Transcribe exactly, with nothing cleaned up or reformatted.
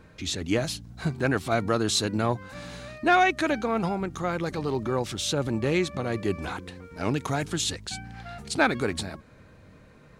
She said yes. Then her five brothers said no. Now, I could have gone home and cried like a little girl for seven days, but I did not. I only cried for six. It's not a good example.